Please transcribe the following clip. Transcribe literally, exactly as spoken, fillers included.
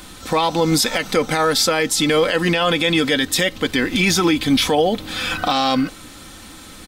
Problems, ectoparasites, you know, every now and again you'll get a tick, but they're easily controlled. Um,